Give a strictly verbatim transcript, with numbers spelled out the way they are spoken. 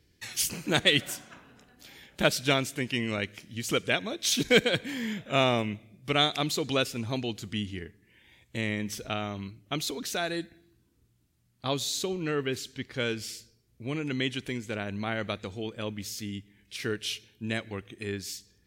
night. Pastor John's thinking, like, you slept that much? um, but I, I'm so blessed and humbled to be here. And um, I'm so excited. I was so nervous because one of the major things that I admire about the whole L B C church network is